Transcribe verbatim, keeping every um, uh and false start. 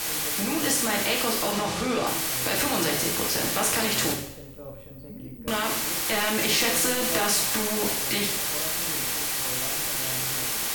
Nun ist mein A C O S auch noch höher, bei fünfundsechzig Prozent. Was kann ich tun? Na, ähm, ich schätze, dass du dich